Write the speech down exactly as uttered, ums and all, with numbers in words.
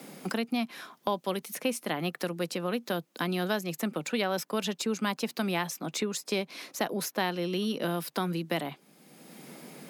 Konkrétne o politickej strane, ktorú budete voliť, to ani od vás nechcem počuť, ale skôr, že či už máte v tom jasno, či už ste sa ustálili v tom výbere.